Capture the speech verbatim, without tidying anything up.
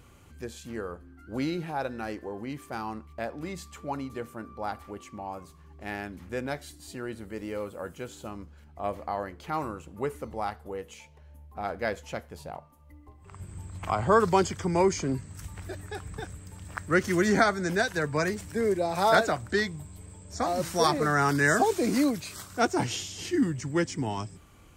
This year, we had a night where we found at least twenty different black witch moths, and the next series of videos are just some of our encounters with the black witch. Uh, guys, check this out. I heard a bunch of commotion. Ricky, what do you have in the net there, buddy? Dude, I had, that's a big something uh, flopping around there. Something huge. That's a huge witch moth.